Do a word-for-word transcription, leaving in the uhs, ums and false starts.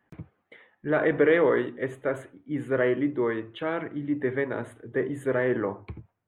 La hebreoj estas Izraelidoj ĉar ili devenas de Izraelo.